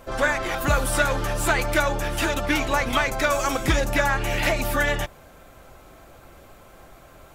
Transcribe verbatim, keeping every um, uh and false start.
Rap, flow so psycho, kill the beat like Michael. I'm a good guy, hey friend.